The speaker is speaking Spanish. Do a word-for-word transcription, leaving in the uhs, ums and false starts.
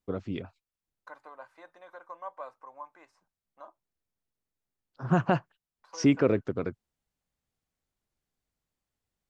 Geografía. Cartografía tiene que ver con mapas por One Piece, ¿no? Puede Sí, ser. correcto, correcto.